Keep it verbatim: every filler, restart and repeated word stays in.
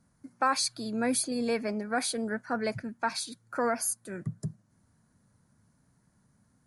Bashki mostly live in the Russian Republic of Bashkortostan.